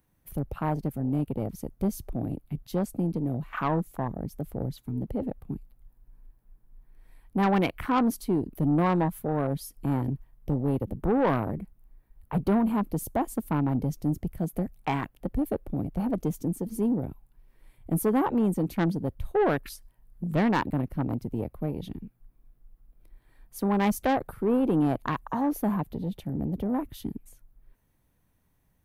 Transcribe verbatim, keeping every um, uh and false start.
if they're positive or negatives. At this point, I just need to know how far is the force from the pivot point. Now, when it comes to the normal force and the weight of the board, I don't have to specify my distance because they're at the pivot point. They have a distance of zero. And so that means in terms of the torques, they're not going to come into the equation. So when I start creating it, I also have to determine the directions.